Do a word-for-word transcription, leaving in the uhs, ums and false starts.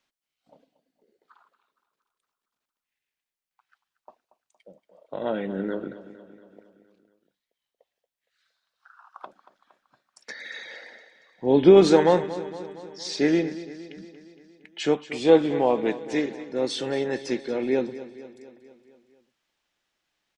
Aynen öyle. Olduğu zaman Selin, çok güzel bir muhabbetti. Daha sonra yine tekrarlayalım.